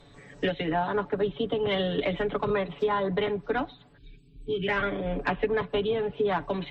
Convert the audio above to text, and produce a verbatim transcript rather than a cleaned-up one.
Los ciudadanos que visiten el, el centro comercial Brent Cross irán a hacer una experiencia como si